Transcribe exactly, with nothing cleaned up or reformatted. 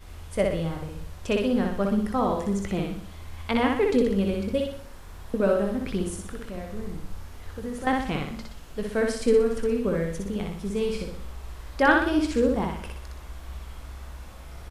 said the Abbé, taking up what he called his pen, and after dipping it into the ink, he wrote on a piece of prepared linen, with his left hand, the first two or three words of the accusation. Dantès drew back,